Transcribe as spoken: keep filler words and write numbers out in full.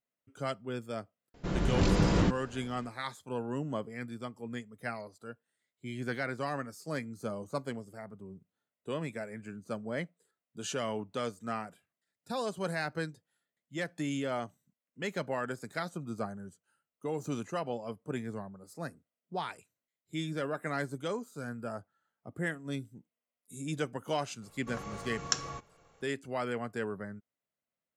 cut with uh, the ghost emerging on the hospital room of Andy's uncle, Nate McAllister. He's got his arm in a sling, so something must have happened to him. To him. He got injured in some way. The show does not tell us what happened, yet the uh, makeup artists and costume designers go through the trouble of putting his arm in a sling. Why? He's uh, recognized the ghost, and uh, apparently he took precautions to keep them from escaping. That's why they want their revenge.